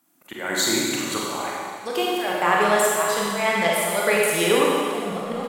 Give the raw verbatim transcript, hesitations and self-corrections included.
D I C terms apply. Looking for a fabulous fashion brand that celebrates you?